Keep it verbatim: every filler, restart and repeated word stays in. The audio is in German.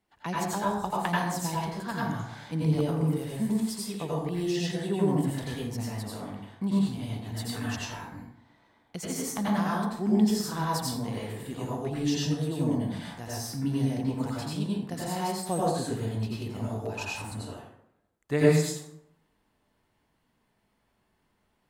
als auch auf eine zweite Kammer, in der ungefähr fünfzig europäische Regionen vertreten sein sollen, nicht mehr die Nationalstaaten. Es ist eine Art Bundesratsmodell für die europäischen Regionen, das mehr Demokratie, das heißt Volkssouveränität in Europa schaffen soll. Der ist